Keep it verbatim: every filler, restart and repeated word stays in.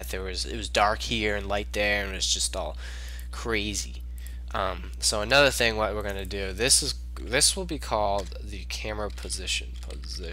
there was it was dark here and light there, and it was just all crazy. Um, so another thing, what we're going to do, this is this will be called the camera position position.